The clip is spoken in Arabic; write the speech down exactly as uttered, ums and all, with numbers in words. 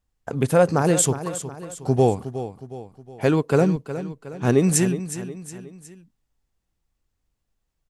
بثلاث معالق سكر كبار. حلو الكلام. هننزل